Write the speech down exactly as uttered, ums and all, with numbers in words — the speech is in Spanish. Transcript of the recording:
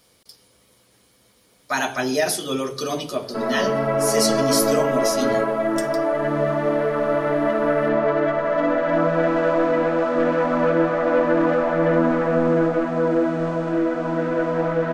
Para paliar su dolor crónico abdominal, se suministró morfina.